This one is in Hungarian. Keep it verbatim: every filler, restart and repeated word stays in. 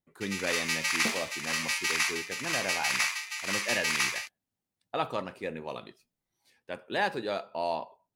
könyveljen nekik, valaki megmasszírozza őket, nem erre vágynak, hanem az eredményre. El akarnak érni valamit. Tehát lehet, hogy a, a